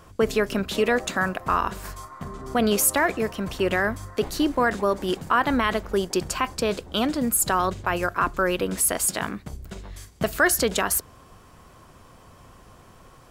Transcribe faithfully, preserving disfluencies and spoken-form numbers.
with your computer turned off. When you start your computer, the keyboard will be automatically detected and installed by your operating system. The first adjustment